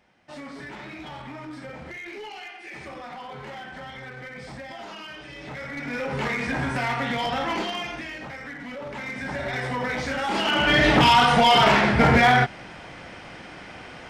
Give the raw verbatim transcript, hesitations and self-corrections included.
So simply are glued to the beat. So my holograph dragging the bass down. Every little phrase is designed for y'all that reminded. Every little phrase is an exploration of odds wide. The best.